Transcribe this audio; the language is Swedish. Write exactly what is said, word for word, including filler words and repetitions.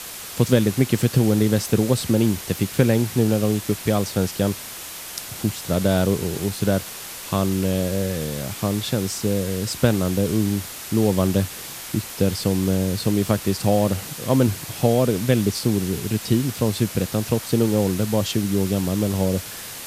fått väldigt mycket förtroende i Västerås men inte fick förlängt nu när de gick upp i Allsvenskan. Fostrad där och, och, och sådär. Han, eh, han känns eh, spännande, ung, lovande ytter som, eh, som ju faktiskt har, ja, men, har väldigt stor rutin från Superettan trots sin unga ålder, bara tjugo år gammal, men har